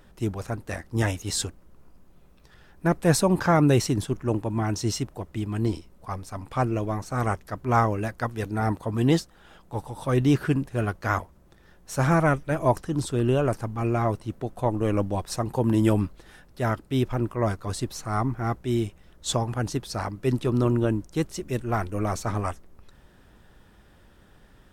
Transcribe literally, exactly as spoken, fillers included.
ที่บ่ทันแตกใหญ่ที่สุดนับแต่สงครามได้สิ้นสุดลงประมาณสี่สิบกว่าปีมานี้ความสัมพันธ์ระหว่างสหรัฐกับลาวและกับเวียดนามคอมมิวนิสต์ก็ค่อยๆดีขึ้นเทื่อละก้าวสหรัฐได้ออกทุนช่วยเหลือรัฐบาลลาวที่ปกครองโดยระบอบสังคมนิยมจากปีหนึ่งพันเก้าร้อยเก้าสิบสามหาปีสองพันสิบสามเป็นจำนวนเงินเจ็ดสิบเอ็ดล้านดอลลาร์สหรัฐ